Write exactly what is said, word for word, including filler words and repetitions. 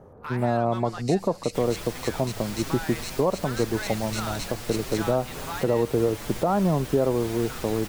на макбуков, которые еще в каком-то две тысячи четвёртом году, по-моему, начался, или когда, когда вот это питание он первый вышел, и